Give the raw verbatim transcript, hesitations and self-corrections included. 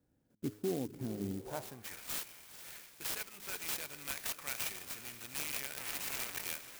before carrying passengers. The seven thirty-seven MAX crashes in Indonesia and Cambodia.